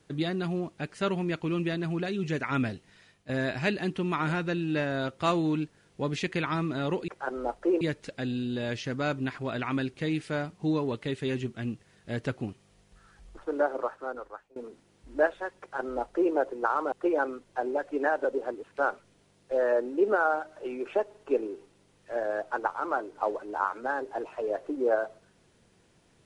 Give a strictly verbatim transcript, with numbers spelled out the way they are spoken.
بأنه أكثرهم يقولون بأنه لا يوجد عمل. هل أنتم مع هذا القول؟ وبشكل عام رؤية الشباب نحو العمل كيف هو وكيف يجب أن تكون؟ بسم الله الرحمن الرحيم. لا شك أن قيمة العمل قيم التي نادى بها الإسلام. لما يشكل العمل أو الأعمال الحياتية